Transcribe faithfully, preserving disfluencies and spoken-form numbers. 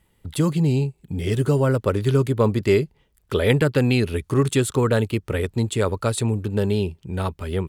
ఉద్యోగిని నేరుగా వాళ్ళ పరిధిలోకి పంపితే, క్లయింట్ అతన్ని రిక్రూట్ చేసుకోవడానికి ప్రయత్నించే అవకాశం ఉంటుందని నా భయం.